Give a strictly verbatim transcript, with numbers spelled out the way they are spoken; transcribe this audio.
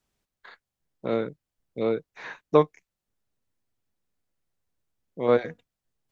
Ouais, ouais. Donc, ouais.